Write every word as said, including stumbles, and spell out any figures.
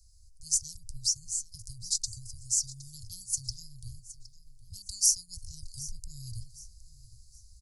These latter persons, if they wish to go through the ceremony in its entirety, may do so without impropriety.